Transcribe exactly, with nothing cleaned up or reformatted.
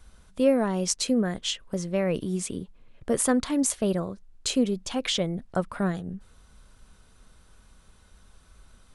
Theorize too much was very easy, but sometimes fatal to detection of crime.